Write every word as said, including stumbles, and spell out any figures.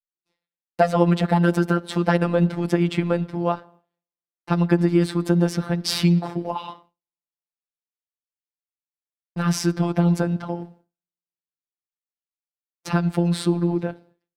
但是我们却看到这这初代的门徒，这一群门徒啊，他们跟着耶稣真的是很辛苦啊，拿石头当枕头，餐风宿露的，